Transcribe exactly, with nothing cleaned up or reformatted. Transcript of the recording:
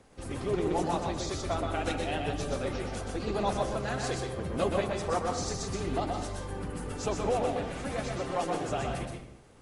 including one monthly six-pound padding and installation. They even offer financing with no payments for up to sixteen months. So call free estimate from the design team.